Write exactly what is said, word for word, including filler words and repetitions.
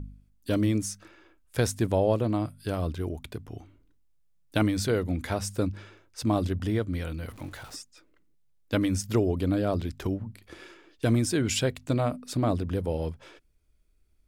Jag minns festivalerna jag aldrig åkte på. Jag minns ögonkasten som aldrig blev mer än ögonkast. Jag minns drogerna jag aldrig tog. Jag minns ursäkterna som aldrig blev av.